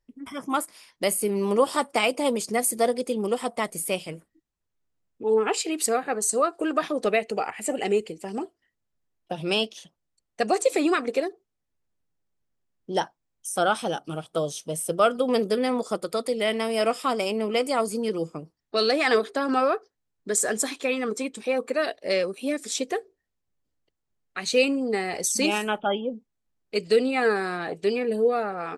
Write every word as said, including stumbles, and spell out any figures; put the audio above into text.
احنا في مصر، بس الملوحة بتاعتها مش نفس درجة الملوحة بتاعت الساحل. وما اعرفش ليه بصراحه، بس هو كل بحر وطبيعته بقى حسب الاماكن، فاهمه؟ فهماكي. طب رحتي الفيوم قبل كده؟ لا، الصراحة لا ما رحتاش، بس برضو من ضمن المخططات اللي انا ناوية اروحها لان ولادي عاوزين يروحوا. والله انا رحتها مره، بس انصحك يعني لما تيجي تروحيها وكده آه، روحيها في الشتاء، عشان آه، الصيف. اشمعنى طيب؟ الدنيا الدنيا اللي هو